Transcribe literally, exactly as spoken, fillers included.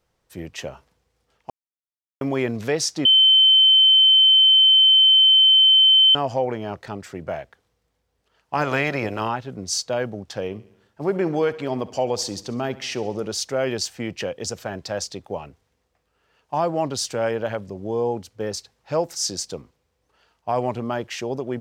future. When we invest in now holding our country back. I lead a united and stable team, and we've been working on the policies to make sure that Australia's future is a fantastic one. I want Australia to have the world's best health system. I want to make sure that we